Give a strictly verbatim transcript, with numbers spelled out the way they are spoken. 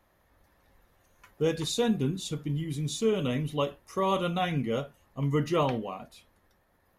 Their descendants have been using surnames like Pradhananga and Rajalwat.